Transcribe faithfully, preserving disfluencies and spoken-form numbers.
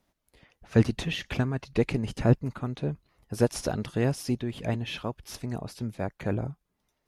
Weil die Tischklammer die Decke nicht halten konnte, ersetzte Andreas sie durch eine Schraubzwinge aus dem Werkkeller.